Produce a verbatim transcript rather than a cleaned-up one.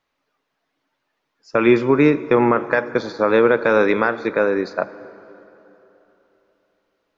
Salisbury té un mercat que se celebra cada dimarts i cada dissabte.